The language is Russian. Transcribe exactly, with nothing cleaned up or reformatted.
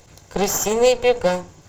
крысиные бега